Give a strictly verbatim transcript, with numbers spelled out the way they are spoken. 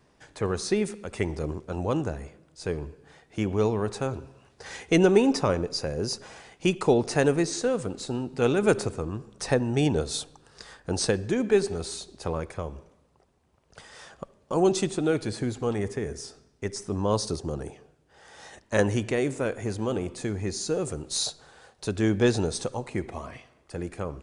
to receive a kingdom, and one day, soon, he will return. In the meantime, it says, he called ten of his servants and delivered to them ten minas and said, do business till I come. I want you to notice whose money it is. It's the master's money. And he gave that, his money to his servants to do business, to occupy till he comes.